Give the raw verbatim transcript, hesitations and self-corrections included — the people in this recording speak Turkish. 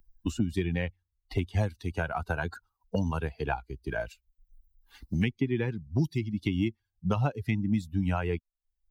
Pusu üzerine teker teker atarak onları helak ettiler. Mekkeliler bu tehlikeyi daha Efendimiz dünyaya